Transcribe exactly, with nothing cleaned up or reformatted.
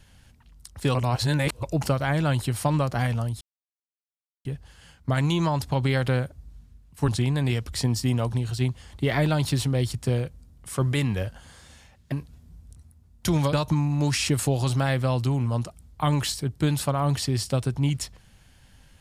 Veel op dat eilandje, van dat eilandje. Maar niemand probeerde voor te zien, en die heb ik sindsdien ook niet gezien, die eilandjes een beetje te verbinden. En toen we, dat moest je volgens mij wel doen. Want angst, het punt van angst is dat het niet